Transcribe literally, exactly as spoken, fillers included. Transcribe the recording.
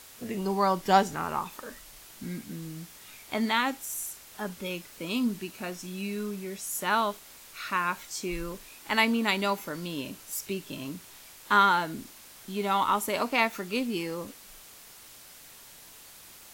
something the world does not offer. Mm-mm. And that's a big thing, because you yourself have to, and I mean, I know for me speaking, um, you know, I'll say, okay, I forgive you.